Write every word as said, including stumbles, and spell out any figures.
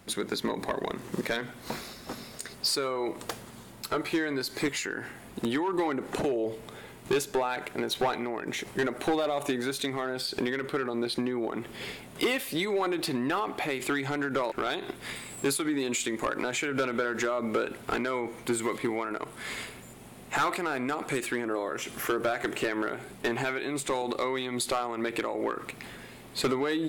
with this Mopar one, okay? So up here in this picture, you're going to pull this black and this white and orange. You're going to pull that off the existing harness and you're going to put it on this new one. If you wanted to not pay three hundred dollars, right? This will be the interesting part, and I should have done a better job, but I know this is what people want to know. How can I not pay three hundred dollars for a backup camera and have it installed O E M style and make it all work? So the way